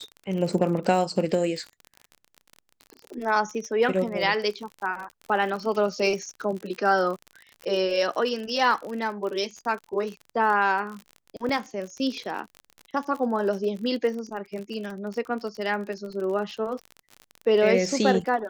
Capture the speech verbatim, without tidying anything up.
en los supermercados sobre todo y eso. No, sí, subió en Pero general, de hecho hasta para nosotros es complicado. Eh, hoy en día una hamburguesa cuesta una sencilla, ya está como en los diez mil pesos argentinos, no sé cuántos serán pesos uruguayos, pero eh, es súper sí, caro.